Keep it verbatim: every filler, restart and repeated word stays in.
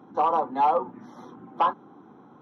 I don't know.